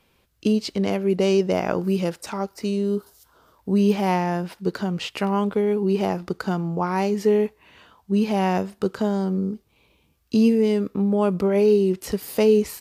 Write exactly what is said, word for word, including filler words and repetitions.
Each and every day that we have talked to you, we have become stronger. We have become wiser. We have become even more brave to face